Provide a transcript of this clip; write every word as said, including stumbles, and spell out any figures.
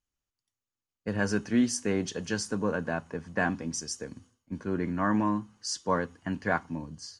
It has a three-stage adjustable adaptive damping system, including normal, sport, and track modes.